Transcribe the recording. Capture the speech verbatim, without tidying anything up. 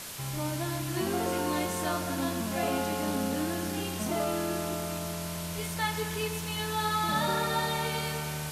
But I'm losing myself and I'm afraid you're gonna lose me too. This magic keeps me alive.